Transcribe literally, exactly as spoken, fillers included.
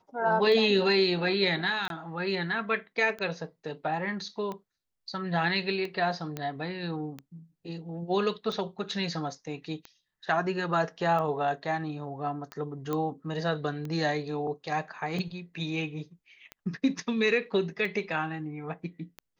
थोड़ा वही बताइए। वही वही है ना, वही है ना, बट क्या कर सकते हैं पेरेंट्स को समझाने के लिए, क्या समझाएं भाई। वो, वो लोग तो सब कुछ नहीं समझते कि शादी के बाद क्या होगा क्या नहीं होगा, मतलब जो मेरे साथ बंदी आएगी वो क्या खाएगी पिएगी। अभी तो मेरे खुद का ठिकाना नहीं है भाई।